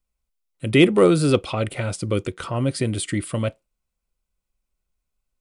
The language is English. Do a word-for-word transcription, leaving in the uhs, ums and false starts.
Now, Data Bros is a podcast about the comics industry from a